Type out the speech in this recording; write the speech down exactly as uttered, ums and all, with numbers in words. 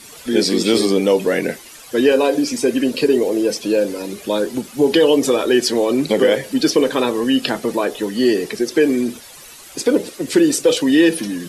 this was this was a no-brainer. But yeah, like Lucy said, you've been killing it on E S P N, man. Like we'll, we'll get on to that later on. Okay. We just want to kind of have a recap of like your year, because it's been it's been a pretty special year for you.